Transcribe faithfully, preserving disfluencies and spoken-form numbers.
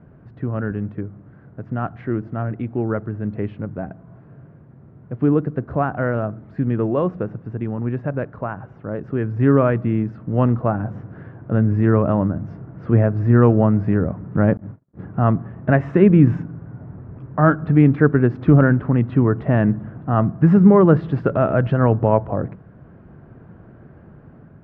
is two hundred two. That's not true. It's not an equal representation of that. If we look at the class, or uh, excuse me, the low specificity one, we just have that class, right? So we have zero I Ds, one class, and then zero elements. So we have zero, one, zero, right? Um, and I say these aren't to be interpreted as two hundred twenty-two or ten. Um, this is more or less just a, a general ballpark.